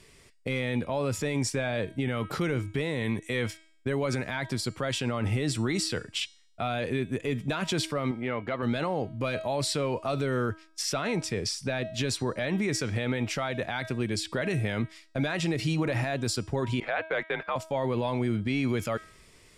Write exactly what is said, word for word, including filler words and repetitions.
and all the things that, you know, could have been if there was an active suppression on his research. Uh, it, it, not just from, you know, governmental, but also other scientists that just were envious of him and tried to actively discredit him. Imagine if he would have had the support he had back then, how far along we would be with our